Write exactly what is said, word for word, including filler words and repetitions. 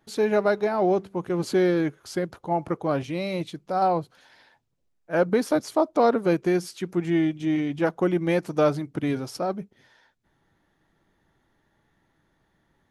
você já vai ganhar outro, porque você sempre compra com a gente e tal. É bem satisfatório, velho, ter esse tipo de, de, de acolhimento das empresas, sabe?